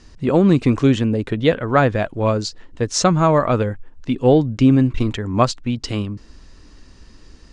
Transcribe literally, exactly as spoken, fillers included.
The only conclusion they could yet arrive at was that somehow or other the old demon painter must be tamed.